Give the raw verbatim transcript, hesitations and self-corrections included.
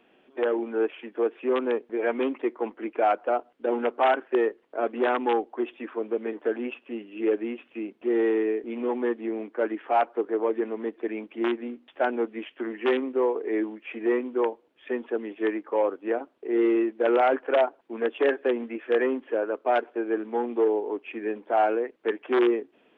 È una situazione veramente complicata. Da una parte abbiamo questi fondamentalisti jihadisti che in nome di un califato che vogliono mettere in piedi stanno distruggendo e uccidendo senza misericordia, e dall'altra una certa indifferenza da parte del mondo occidentale, perché